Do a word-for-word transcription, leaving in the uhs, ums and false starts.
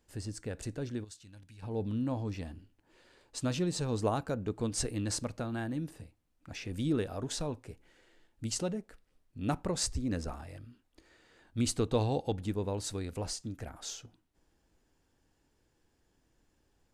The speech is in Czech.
fyzické přitažlivosti nadbíhalo mnoho žen. Snažili se ho zlákat dokonce i nesmrtelné nymfy, naše víly a rusalky. Výsledek? Naprostý nezájem. Místo toho obdivoval svoji vlastní krásu.